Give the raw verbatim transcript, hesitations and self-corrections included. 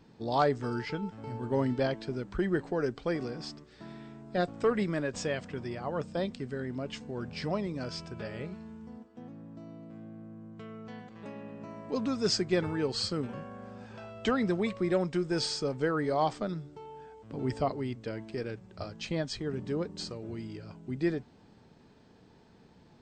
live version, and we're going back to the pre-recorded playlist at thirty minutes after the hour. Thank you very much for joining us today. We'll do this again real soon. During the week we don't do this uh, very often, but we thought we'd uh, get a, a chance here to do it, so we uh, we did it